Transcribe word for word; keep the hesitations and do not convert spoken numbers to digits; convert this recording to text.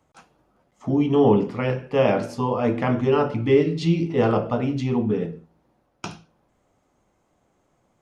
Fu inoltre terzo ai campionati belgi e alla Parigi-Roubaix.